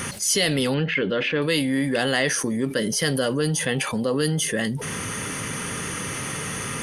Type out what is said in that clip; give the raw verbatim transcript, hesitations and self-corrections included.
县名指的是位于原来属于本县的温泉城的温泉。